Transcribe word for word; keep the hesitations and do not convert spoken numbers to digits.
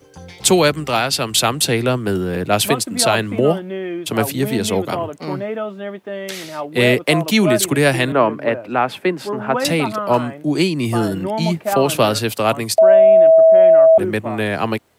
To af dem drejer sig om samtaler med uh, Lars Findsens egen mor, som er fireogfirs år gammel. Mm. Uh, angiveligt skulle det her handle om, at Lars Findsen har talt om uenigheden i Forsvarets efterretnings med den uh, amerikanske